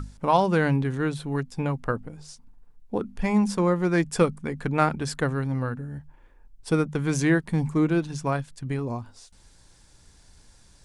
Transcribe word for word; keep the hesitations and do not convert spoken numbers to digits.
but all their endeavors were to no purpose. What pains soever they took, they could not discover the murderer, so that the vizier concluded his life to be lost.